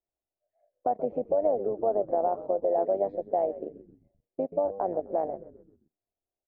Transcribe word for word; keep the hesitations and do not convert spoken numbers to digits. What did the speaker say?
Participó en el grupo de trabajo de la Royal Society, People and the Planet.